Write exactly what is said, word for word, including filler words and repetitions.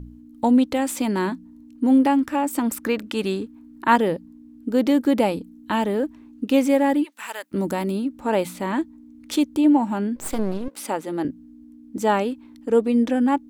अमिताभ सेनआ मुंदांखा संस्कृतगिरि आरो गोदो गोदाय आरो गेजेरारि भारत मुगानि फरायसा क्षिति म'हन सेननि फिसाजोमोन, जाय रबिन्द्रनाथ